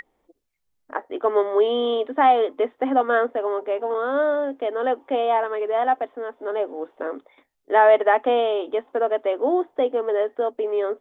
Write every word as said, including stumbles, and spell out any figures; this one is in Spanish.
así como muy, tú sabes, de este romance, como que, como, ah, que no le, que a la mayoría de las personas no le gustan. La verdad que yo espero que te guste y que me des tu opinión